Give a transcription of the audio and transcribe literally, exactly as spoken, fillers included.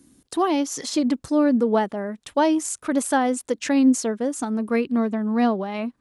Twice, she deplored the weather, twice criticized the train service on the Great Northern Railway,